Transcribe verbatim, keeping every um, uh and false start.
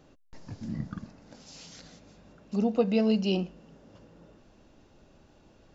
группа белый день